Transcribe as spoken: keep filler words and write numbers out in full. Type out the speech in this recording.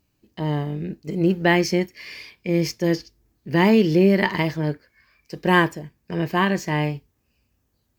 um, er niet bij zit, is dat wij leren eigenlijk te praten. Maar mijn vader zei,